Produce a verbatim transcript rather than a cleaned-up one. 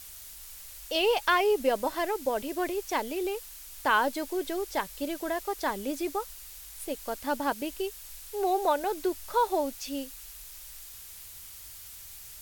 A I ବ୍ୟବହାର ବଢ଼ି ବଢ଼ି ଚାଲିଲେ, ତା' ଯୋଗୁଁ ଯୋଉ ଚାକିରିଗୁଡ଼ାକ ଚାଲିଯିବ, ସେକଥା ଭାବିକି ମୋ' ମନ ଦୁଃଖ ହଉଛି ।